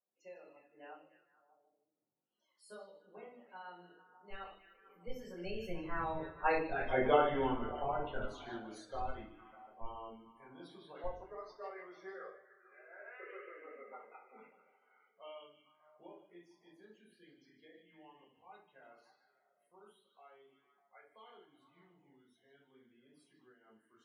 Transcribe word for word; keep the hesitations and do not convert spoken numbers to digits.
too, you know. So when um, now this is amazing how I, I I got you on the podcast here with Scotty, um, and this was like. Oh, I forgot Scotty was here. um, well, it's it's interesting to get you on the podcast. First, I I thought it was you who was handling the Instagram for